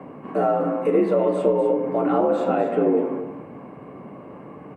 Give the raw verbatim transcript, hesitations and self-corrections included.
Um, it is also on our side to